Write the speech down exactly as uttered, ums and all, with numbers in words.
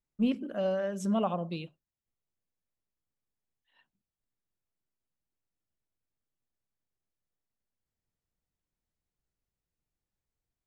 جميل. آه زمالة عربية.